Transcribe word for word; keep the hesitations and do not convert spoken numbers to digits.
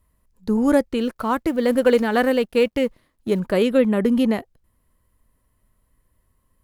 தூரத்தில் காட்டு விலங்குகளின் அலறலைக் கேட்டு என் கைகள் நடுங்கின.